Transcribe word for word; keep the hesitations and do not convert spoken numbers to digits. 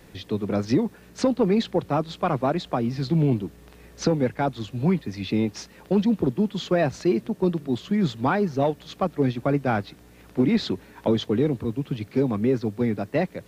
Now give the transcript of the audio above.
de todo o Brasil são também exportados para vários países do mundo. São mercados muito exigentes, onde um produto só é aceito quando possui os mais altos padrões de qualidade. Por isso, ao escolher um produto de cama, mesa ou banho da Teca,